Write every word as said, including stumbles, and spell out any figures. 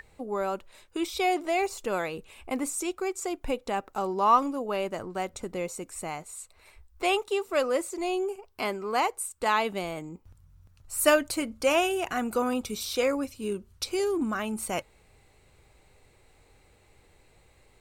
the world who shared their story and the secrets they picked up along the way that led to their success. Thank you for listening, and let's dive in. So today I'm going to share with you two mindset